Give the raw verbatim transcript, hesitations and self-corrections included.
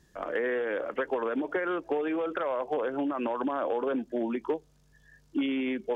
Eh, recordemos que el Código del Trabajo es una norma de orden público y por